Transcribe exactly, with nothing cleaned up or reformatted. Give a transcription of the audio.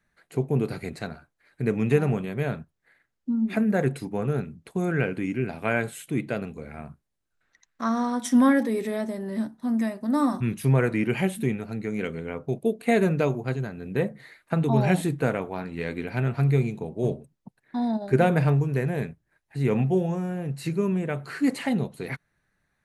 조건도 다 괜찮아. 근데 문제는 어, 뭐냐면 음. 한 달에 두 번은 토요일 날도 일을 나갈 수도 있다는 거야. 아, 주말에도 일을 해야 되는 환경이구나. 음, 주말에도 일을 할 수도 있는 환경이라고 해갖고 꼭 해야 된다고 하진 않는데 한두 번 할 수 어, 있다라고 하는 이야기를 하는 환경인 거고 그 어, 다음에 한 군데는 사실 연봉은 지금이랑 크게 차이는 없어요.